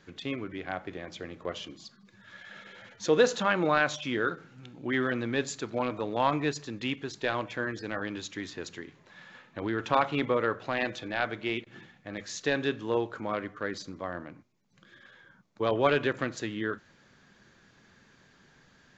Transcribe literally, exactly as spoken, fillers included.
The team would be happy to answer any questions. So this time last year, we were in the midst of one of the longest and deepest downturns in our industry's history. And we were talking about our plan to navigate an extended low commodity price environment. Well, what a difference a year